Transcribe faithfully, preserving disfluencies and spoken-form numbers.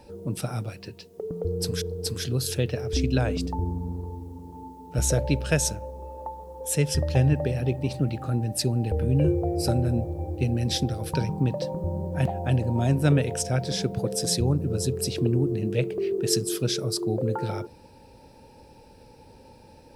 und verarbeitet. Zum, zum Schluss fällt der Abschied leicht. Was sagt die Presse? Save the Planet beerdigt nicht nur die Konventionen der Bühne, sondern den Menschen darauf direkt mit. Eine gemeinsame ekstatische Prozession über siebzig Minuten hinweg bis ins frisch ausgehobene Grab.